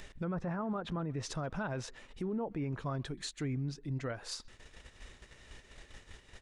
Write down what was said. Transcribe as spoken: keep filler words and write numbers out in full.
No matter how much money this type has, he will not be inclined to extremes in dress.